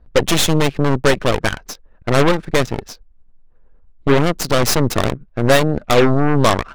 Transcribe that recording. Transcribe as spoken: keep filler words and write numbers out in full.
but just you make another break like that, and I won't forget it. You will have to die sometime, and then, oh mama.